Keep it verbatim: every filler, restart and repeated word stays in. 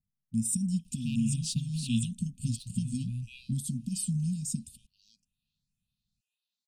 Les syndicats, les H M, les entreprises privées ne sont pas soumis à cette